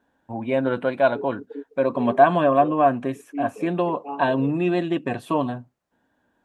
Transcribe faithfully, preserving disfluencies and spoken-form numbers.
huyendo de todo el caracol. Pero como estábamos hablando antes, haciendo a un nivel de persona,